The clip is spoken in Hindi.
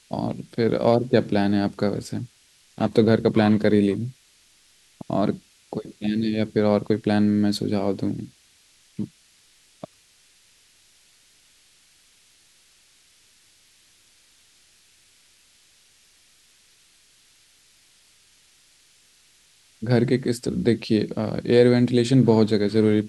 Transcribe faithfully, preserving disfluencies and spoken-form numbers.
और फिर और क्या प्लान है आपका वैसे? आप तो घर का प्लान कर ही लिए। और कोई प्लान है या फिर और कोई प्लान मैं सुझाव दूँ? घर के किस तरह देखिए, एयर वेंटिलेशन बहुत जगह ज़रूरी